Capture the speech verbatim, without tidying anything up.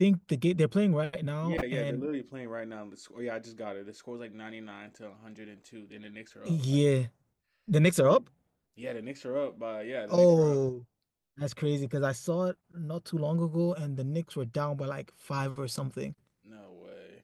think the game they're playing right now. Yeah, yeah, and, they're literally playing right now. The score, yeah, I just got it. The score's like ninety-nine to one hundred two. Then the Knicks are up. Yeah, the Knicks are up. Yeah, the Knicks are up. But yeah. The oh, that's crazy because I saw it not too long ago, and the Knicks were down by like five or something. No way.